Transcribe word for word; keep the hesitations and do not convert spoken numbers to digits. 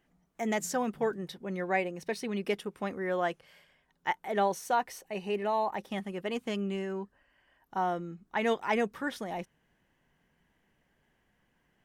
And that's so important when you're writing, especially when you get to a point where you're like, it all sucks. I hate it all. I can't think of anything new. Um, I know, I know personally, I